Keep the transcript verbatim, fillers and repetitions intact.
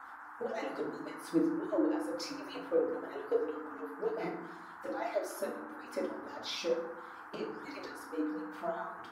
When I look at Moments with Mo as a T V program, and I look at the number of women that I have celebrated on that show, it really does make me proud.